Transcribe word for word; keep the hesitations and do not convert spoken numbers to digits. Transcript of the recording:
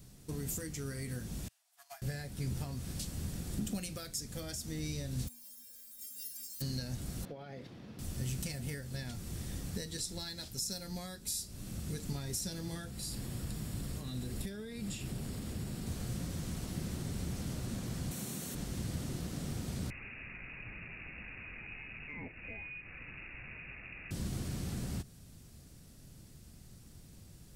the refrigerator for my vacuum pump. twenty bucks it cost me, and, and uh, quiet, as you can't hear it now. Then just line up the center marks with my center marks on the carriage.